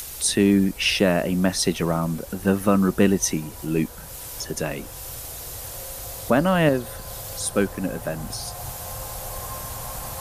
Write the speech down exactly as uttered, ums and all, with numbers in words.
to share a message around the vulnerability loop today. When I have spoken at events,